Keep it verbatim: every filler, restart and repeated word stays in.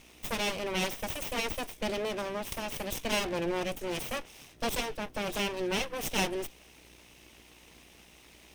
Saray Üniversitesi Siyaset Bilimi ve Uluslararası İlişkiler Bölümü öğretim üyesi Doçent Doktor Can İlmer, hoş geldiniz.